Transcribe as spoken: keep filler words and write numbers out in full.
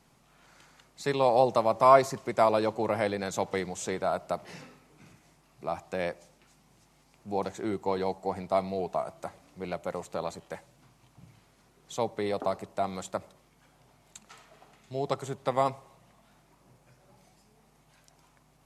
silloin oltava, tai sitten pitää olla joku rehellinen sopimus siitä, että lähtee vuodeksi Y K-joukkoihin tai muuta, että millä perusteella sitten sopii jotakin tämmöistä. Muuta kysyttävää?